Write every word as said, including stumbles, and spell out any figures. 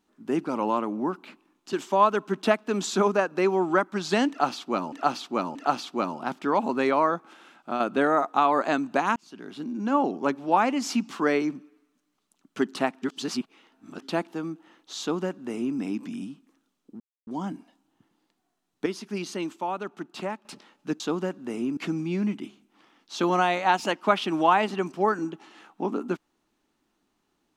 they've got a lot of work. Said, Father, protect them so that they will represent us well, us well, us well. After all, they are, uh, they're our ambassadors. And no, like, why does he pray, protect them? Does he protect them so that they may be one? Basically, he's saying, Father, protect the so that they community. So when I ask that question, why is it important? Well, the, the